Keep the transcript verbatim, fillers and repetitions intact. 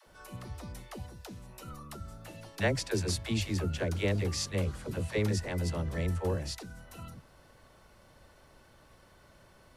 Next is a species of gigantic snake from the famous Amazon rainforest.